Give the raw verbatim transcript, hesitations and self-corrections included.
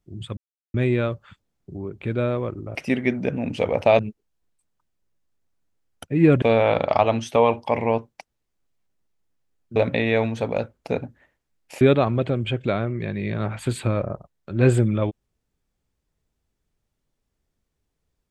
ومسمية وكده ولا؟ كتير جدا ومسابقات عدد مم. هي على مستوى القارات العالمية ومسابقات. الرياضة عامة بشكل عام، يعني أنا حاسسها لازم لو